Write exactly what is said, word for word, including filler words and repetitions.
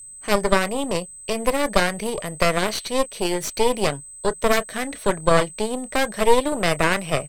हल्द्वानी में इंदिरा गांधी अंतर्राष्ट्रीय खेल स्टेडियम उत्तराखंड फुटबॉल टीम का घरेलू मैदान है।